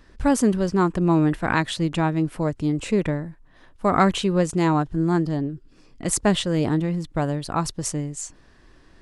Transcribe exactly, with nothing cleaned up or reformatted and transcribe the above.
Present was not the moment for actually driving forth the intruder, for Archie was now up in London, especially under his brother's auspices.